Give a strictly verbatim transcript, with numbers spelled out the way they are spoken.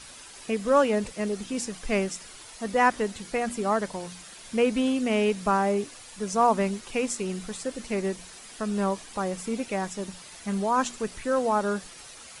A brilliant and adhesive paste, adapted to fancy articles, may be made by dissolving casein precipitated from milk by acetic acid and washed with pure water